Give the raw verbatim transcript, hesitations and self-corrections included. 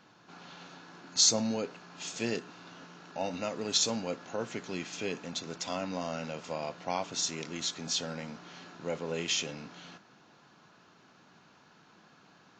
somewhat fit, um, not really somewhat, perfectly fit into the timeline of uh, prophecy, at least concerning Revelation.